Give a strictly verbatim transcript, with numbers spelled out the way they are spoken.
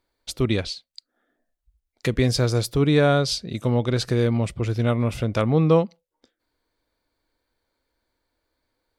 Asturias. ¿Qué piensas de Asturias y cómo crees que debemos posicionarnos frente al mundo?